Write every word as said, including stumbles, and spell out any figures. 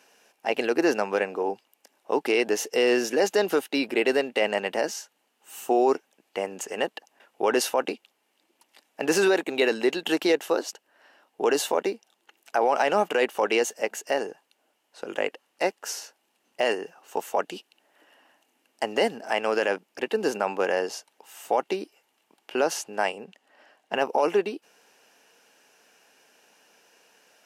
I can look at this number and go, okay, this is less than fifty, greater than ten, and it has four tens in it. What is forty? And this is where it can get a little tricky at first. What is forty? I want. I now have to write forty as X L. So I'll write X L for forty. And then I know that I've written this number as forty plus nine. And I've already